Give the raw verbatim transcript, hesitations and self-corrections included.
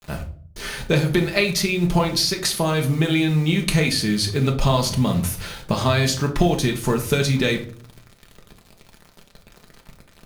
There have been eighteen point six five million new cases in the past month, the highest reported for a thirty-day